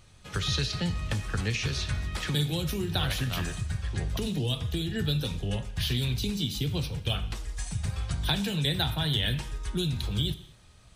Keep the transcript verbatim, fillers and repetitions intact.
persistent and pernicious. 美国驻日大使指，中国对日本等国使用经济胁迫手段。韩正联大发言论统一。